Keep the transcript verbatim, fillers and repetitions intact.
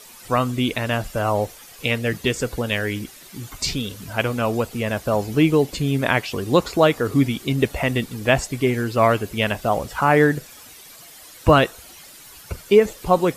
from the N F L and their disciplinary team. I don't know what the N F L's legal team actually looks like or who the independent investigators are that the N F L has hired. But if public